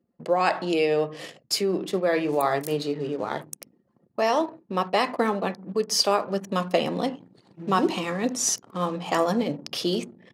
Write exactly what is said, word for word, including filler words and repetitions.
brought you to, to where you are and made you who you are? Well, my background would start with my family, mm-hmm. my parents, um, Helen and Keith.